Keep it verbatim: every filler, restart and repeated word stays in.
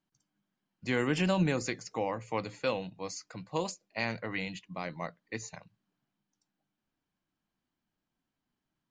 The original music score for the film was composed and arranged by Mark Isham.